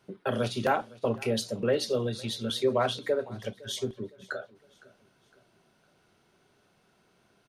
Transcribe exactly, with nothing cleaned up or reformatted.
Es regirà pel que estableix la legislació bàsica de contractació pública.